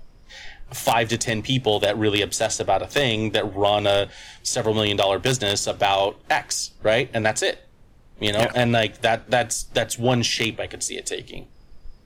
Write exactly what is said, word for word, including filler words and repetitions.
five to ten people that really obsess about a thing that run a several million dollar business about X, right? And that's it, you know. Yeah. And like that, that's that's one shape I could see it taking.